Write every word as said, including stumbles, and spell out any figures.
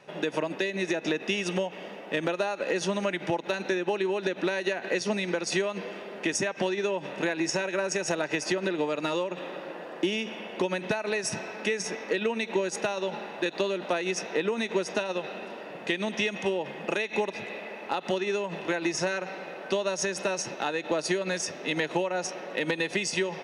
de frontenis, de atletismo. En verdad es un número importante de voleibol de playa, es una inversión que se ha podido realizar gracias a la gestión del gobernador, y comentarles que es el único estado de todo el país, el único estado que en un tiempo récord ha podido realizar todas estas adecuaciones y mejoras en beneficio